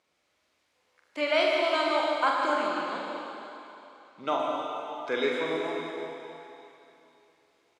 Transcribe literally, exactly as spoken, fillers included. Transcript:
Telefonano a Torino? No, telefonano